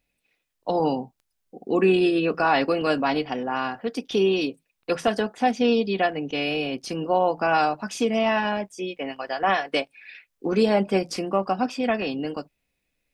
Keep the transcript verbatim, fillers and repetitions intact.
어, 우리가 알고 있는 건 많이 달라. 솔직히 역사적 사실이라는 게 증거가 확실해야지 되는 거잖아. 근데 우리한테 증거가 확실하게 있는